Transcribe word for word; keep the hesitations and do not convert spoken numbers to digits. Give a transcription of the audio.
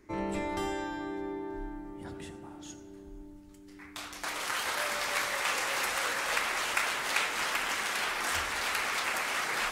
Jak się masz?